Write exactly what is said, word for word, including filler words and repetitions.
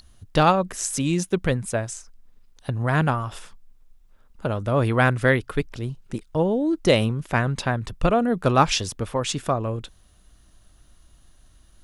The dog seized the princess and ran off. But although he ran very quickly, the old dame found time to put on her goloshes before she followed.